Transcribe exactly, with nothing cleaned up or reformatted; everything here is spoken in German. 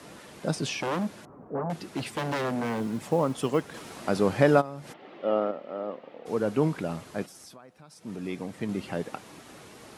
Das ist schön. Und ich finde ein Vor und Zurück, also heller äh, oder dunkler als Zwei-Tasten-Belegung, finde ich halt